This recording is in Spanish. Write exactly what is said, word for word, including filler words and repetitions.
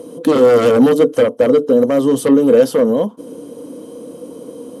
que debemos de tratar de tener más de un solo ingreso, ¿no?